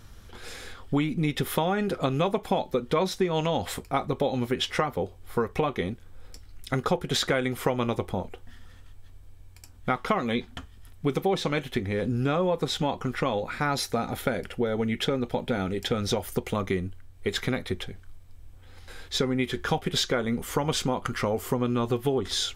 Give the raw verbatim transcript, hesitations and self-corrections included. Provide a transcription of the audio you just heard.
We need to find another pot that does the on-off at the bottom of its travel for a plug-in and copy the scaling from another pot. Now currently, with the voice I'm editing here, no other smart control has that effect where when you turn the pot down it turns off the plug-in it's connected to. So we need to copy the scaling from a smart control from another voice.